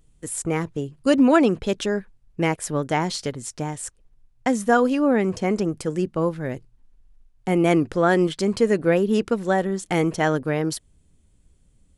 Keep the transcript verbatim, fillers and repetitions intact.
The snappy, "Good morning, pitcher." Maxwell dashed at his desk, as though he were intending to leap over it, and then plunged into the great heap of letters and telegrams.